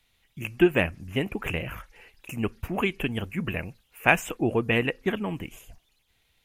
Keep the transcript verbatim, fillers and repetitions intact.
Il devint bientôt clair qu'il ne pourrait tenir Dublin face aux rebelles irlandais.